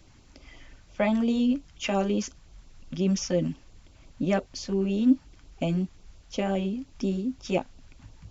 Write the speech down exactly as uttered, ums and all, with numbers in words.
Franklin Charles Gimson Yap Su Yin and Chia Tee Chiak